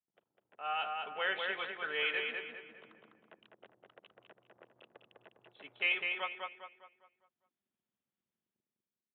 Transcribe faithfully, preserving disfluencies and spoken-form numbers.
Uh, where, where she was created. She came from